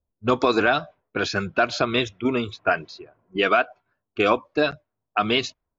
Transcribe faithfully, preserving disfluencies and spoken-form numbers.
No podrà presentar-se a més d'una instància, llevat que opte a més